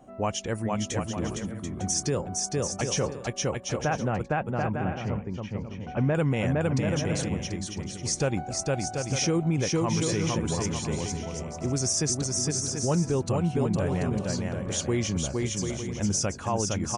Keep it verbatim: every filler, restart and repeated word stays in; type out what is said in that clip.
Watched every watched, YouTube, watched, YouTube, YouTube, and still, and still, I choked, I choked, I choked. That night, that night, something changed. I met a man, I met a man, he studied, he studied, he showed me that conversation wasn't. It was a system, one built on human dynamics, persuasion, persuasion, and the psychology of